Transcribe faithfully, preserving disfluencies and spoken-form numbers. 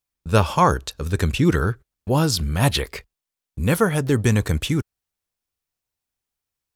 The heart of the computer was magic. Never had there been a computer